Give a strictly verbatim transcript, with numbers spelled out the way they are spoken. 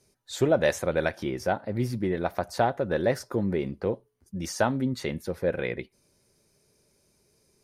Sulla destra della chiesa è visibile la facciata dell'ex convento di San Vincenzo Ferreri.